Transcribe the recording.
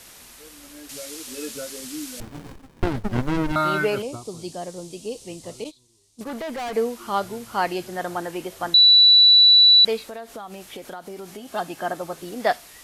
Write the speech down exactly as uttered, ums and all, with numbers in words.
ಈ ವೇಳೆ ಸುದ್ದಿಗಾರರೊಂದಿಗೆ ವೆಂಕಟೇಶ್ ಗುಡ್ಡೆಗಾಡು ಹಾಗೂ ಹಾಡಿಯ ಜನರ ಮನವಿಗೆ ಸ್ಪಂದಿಸಿದ ಸಿದ್ದೇಶ್ವರ ಸ್ವಾಮಿ ಕ್ಷೇತ್ರಾಭಿವೃದ್ಧಿ ಪ್ರಾಧಿಕಾರದ ವತಿಯಿಂದ